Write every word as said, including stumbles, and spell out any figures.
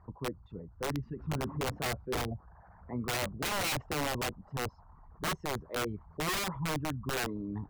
real quick to a thirty-six hundred P S I fill and grab one last thing I'd like to test. This is a four hundred grain